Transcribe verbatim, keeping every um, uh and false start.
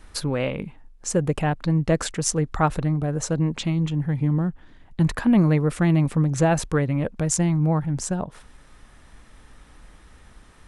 "Sway," said the captain, dexterously profiting by the sudden change in her humor, and cunningly refraining from exasperating it by saying more himself.